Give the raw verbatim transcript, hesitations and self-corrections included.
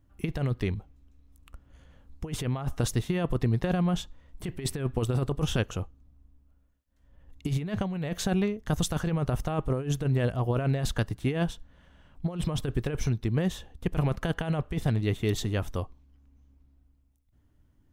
Ήταν ο Τιμ, που είχε μάθει τα στοιχεία από τη μητέρα μας και πίστευε πως δεν θα το προσέξω. Η γυναίκα μου είναι έξαλλη, καθώς τα χρήματα αυτά προορίζονταν για αγορά νέας κατοικίας, μόλις μας το επιτρέψουν οι τιμές, και πραγματικά κάνω απίθανη διαχείριση γι' αυτό.